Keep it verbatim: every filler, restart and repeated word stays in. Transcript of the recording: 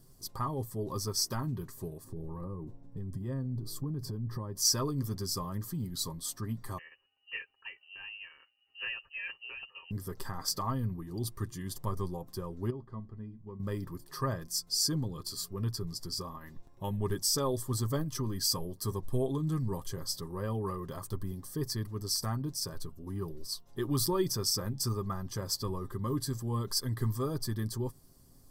as powerful as a standard four forty. In the end, Swinnerton tried selling the design for use on streetcars. The cast iron wheels produced by the Lobdell Wheel Company were made with treads similar to Swinnerton's design. Onward itself was eventually sold to the Portland and Rochester Railroad after being fitted with a standard set of wheels. It was later sent to the Manchester Locomotive Works and converted into a